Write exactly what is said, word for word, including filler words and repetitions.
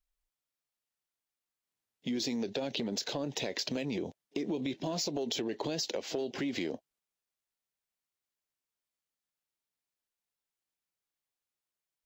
Using the document's context menu, it will be possible to request a full preview.